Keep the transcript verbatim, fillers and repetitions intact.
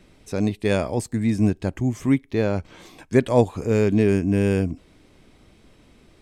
Ist ja nicht der ausgewiesene Tattoo-Freak, der wird auch eine äh, ne